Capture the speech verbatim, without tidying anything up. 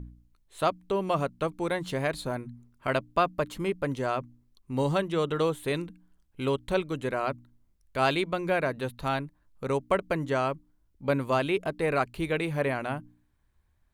ਸਭ ਤੋਂ ਮਹੱਤਵਪੂਰਨ ਸ਼ਹਿਰ ਸਨ ਹੜੱਪਾ ਪੱਛਮੀ ਪੰਜਾਬ, ਮੋਹਨਜੋਦੜੋ ਸਿੰਧ, ਲੋਥਲ ਗੁਜਰਾਤ, ਕਾਲੀਬੰਗਾ ਰਾਜਸਥਾਨ, ਰੋਪੜ ਪੰਜਾਬ, ਬਨਵਾਲੀ ਅਤੇ ਰਾਖੀਗੜ੍ਹੀ ਹਰਿਆਣਾ।